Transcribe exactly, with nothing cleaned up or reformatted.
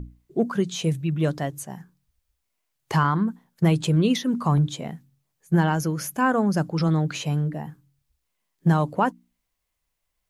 ukryć się w bibliotece. Tam, w najciemniejszym kącie, znalazł starą, zakurzoną księgę. Na okładce